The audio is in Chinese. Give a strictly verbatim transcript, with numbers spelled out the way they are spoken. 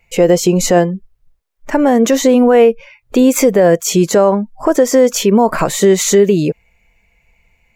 学的新生，他们就是因为第一次的期中或者是期末考试失利，